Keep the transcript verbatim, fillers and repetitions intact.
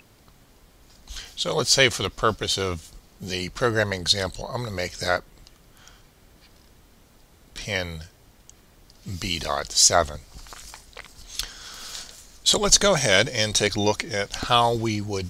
So let's say for the purpose of the programming example, I'm going to make that pin B dot seven. So let's go ahead and take a look at how we would